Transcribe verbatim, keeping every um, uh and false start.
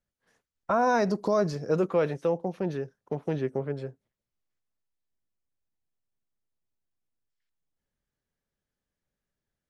Ah, é do C O D, é do C O D, então eu confundi, confundi, confundi.